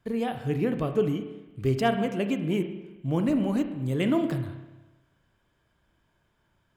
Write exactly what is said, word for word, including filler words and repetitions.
ᱨᱮᱭᱟᱜ ᱦᱟᱹᱨᱭᱟᱹᱲ ᱵᱟᱫᱚᱞᱤ ᱵᱮᱡᱟᱨ ᱢᱮᱫ ᱞᱟᱹᱜᱤᱫ ᱢᱤᱫ ᱢᱚᱱᱮ ᱢᱚᱦᱤᱛ ᱧᱮᱱᱮᱞᱚᱢ ᱠᱟᱱᱟ ᱾